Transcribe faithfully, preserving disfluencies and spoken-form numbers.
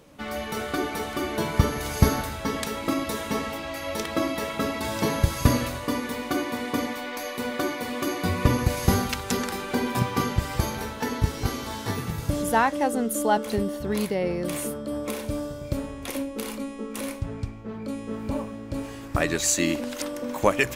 Zach hasn't slept in three days. I just see quite a